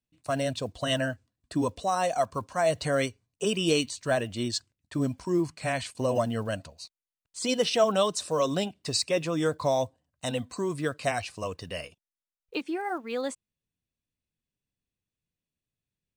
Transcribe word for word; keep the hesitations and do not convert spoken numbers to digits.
financial planner to apply our proprietary eighty-eight strategies to improve cash flow on your rentals. See the show notes for a link to schedule your call and improve your cash flow today. If you're a real estate